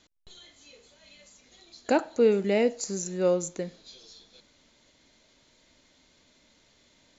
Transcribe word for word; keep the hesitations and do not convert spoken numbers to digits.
как появляются звезды